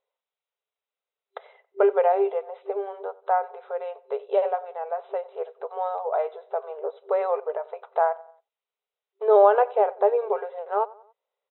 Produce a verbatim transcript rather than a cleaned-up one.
volver a vivir en este mundo tan diferente y a la final hasta en cierto modo a ellos también los puede volver a afectar. No van a quedar tan involucionados